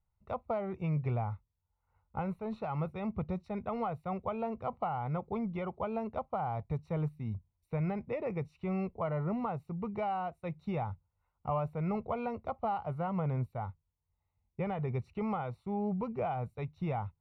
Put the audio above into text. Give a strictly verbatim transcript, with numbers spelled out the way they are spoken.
ƙafar Ingila. An san shi a matsayin fitaccen ɗan wasan ƙwallon ƙafa na ƙungiyar ƙwallon ƙafa ta Chelsea, sannan ɗaya daga cikin ƙwararrun masu buga tsakiya a wasannin ƙwallon ƙafa a zamaninsa. Yana daga cikin masu buga tsakiya